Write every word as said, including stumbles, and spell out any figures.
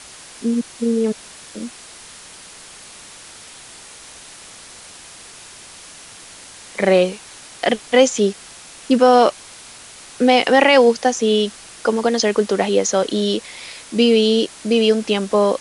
Y, y, re, re sí. Tipo, me, me re gusta así como conocer culturas y eso. Y viví, viví un tiempo